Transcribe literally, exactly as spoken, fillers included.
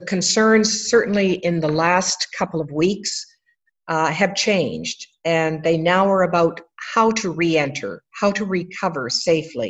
concerns, certainly in the last couple of weeks, uh, have changed, and they now are about how to re-enter, how to recover safely.